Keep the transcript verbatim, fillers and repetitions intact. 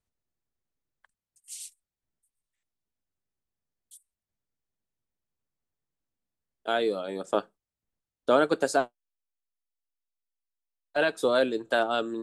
ايوه ايوه فاهم. طب انا كنت اسالك سؤال، انت